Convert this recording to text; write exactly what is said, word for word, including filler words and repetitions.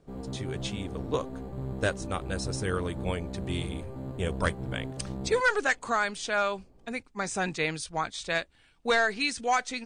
to achieve a look that's not necessarily going to be, you know, break the bank. Do you remember that crime show? I think my son James watched it, where he's watching